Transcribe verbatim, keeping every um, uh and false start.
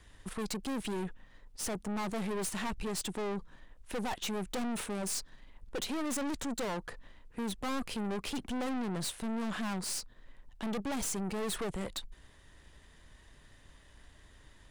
free to give you," said the mother, who was the happiest of all, "for that you have done for us. But here is a little dog, whose barking will keep loneliness from your house, and a blessing goes with it."